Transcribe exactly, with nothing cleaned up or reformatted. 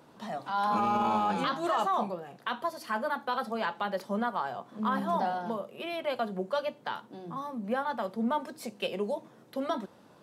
아파요. 아, 음. 일부러 아픈 거네. 아파서 작은 아빠가 저희 아빠한테 전화가 와요. 음, 아, 형, 뭐 일일해가지고 못 가겠다. 음. 아, 미안하다. 돈만 붙일게. 이러고 돈만 붙